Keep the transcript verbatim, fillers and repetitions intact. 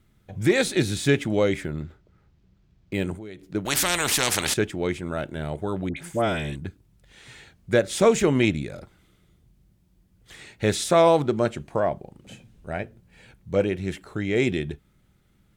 This is a situation in which we find ourselves in a situation right now where we find that social media has solved a bunch of problems, right? But it has created